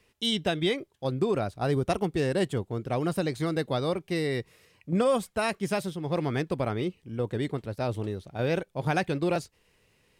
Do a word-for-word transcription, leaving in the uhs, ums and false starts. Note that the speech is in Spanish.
Y también Honduras, a debutar con pie derecho contra una selección de Ecuador que no está quizás en su mejor momento para mí, lo que vi contra Estados Unidos. A ver, ojalá que Honduras